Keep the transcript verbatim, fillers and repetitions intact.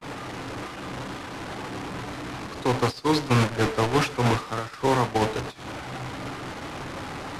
Кто-то создан для того, чтобы хорошо работать.